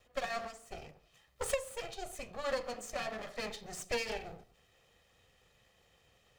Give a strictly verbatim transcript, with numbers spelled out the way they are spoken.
para você. Você se sente insegura quando se olha na frente do espelho?